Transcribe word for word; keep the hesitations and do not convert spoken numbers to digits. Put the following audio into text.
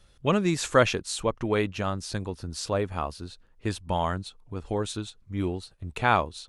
One of these freshets swept away John Singleton's slave houses, his barns with horses, mules, and cows.